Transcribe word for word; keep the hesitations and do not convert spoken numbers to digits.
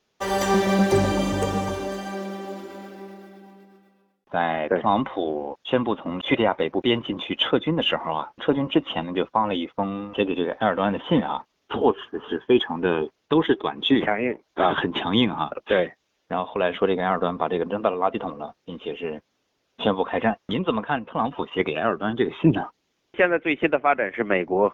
在特朗普宣布从叙利亚北部边境去撤军的时候啊，撤军之前呢就发了一封这个这个埃尔多安的信啊，措辞是非常的都是短句，强硬啊，很强硬哈、啊。对，然后后来说这个埃尔多安把这个扔到了垃圾桶了，并且是宣布开战。您怎么看特朗普写给埃尔多安这个信呢？现在最新的发展是美国